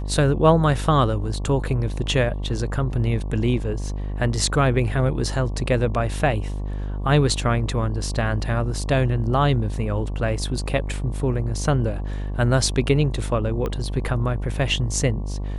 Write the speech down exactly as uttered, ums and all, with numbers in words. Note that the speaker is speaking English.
So that while my father was talking of the church as a company of believers and describing how it was held together by faith, I was trying to understand how the stone and lime of the old place was kept from falling asunder, and thus beginning to follow what has become my profession since,